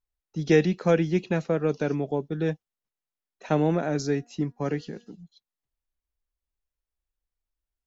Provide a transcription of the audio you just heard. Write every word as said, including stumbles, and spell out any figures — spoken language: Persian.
دیگری کار یک نفر را در مقابل تمام اعضای تیم پاره کرده بود.